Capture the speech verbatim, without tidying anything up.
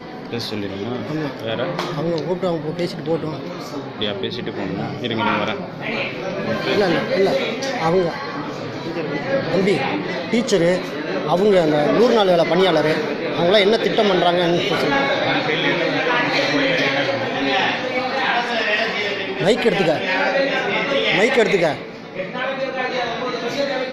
பேச சொல்லிடுங்களா? வேறு அவங்க கூப்பிட்டு அவங்க பேசிட்டு போட்டோம். அப்படியா? பேசிட்டு போகணுமா? இருங்க நீங்கள் வரேன். இல்லை இல்லை இல்லை அவங்க தம்பி டீச்சரு அவங்க அந்த நூறு நாள் வேலை பணியாளர் அவங்களாம் என்ன திட்டம் பண்ணுறாங்கன்னு மைக் எடுத்துக்க மைக் எடுத்துக்க